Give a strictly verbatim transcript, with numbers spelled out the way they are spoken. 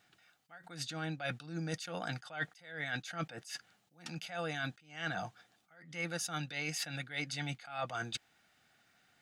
Mark was joined by Blue Mitchell and Clark Terry on trumpets, Wynton Kelly on piano, Art Davis on bass, and the great Jimmy Cobb on drums.